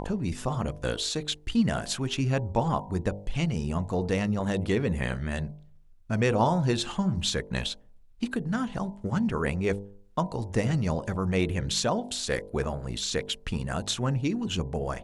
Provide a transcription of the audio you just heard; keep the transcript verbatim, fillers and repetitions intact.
Toby thought of the six peanuts which he had bought with the penny Uncle Daniel had given him, and amid all his homesickness, he could not help wondering if Uncle Daniel ever made himself sick with only six peanuts when he was a boy.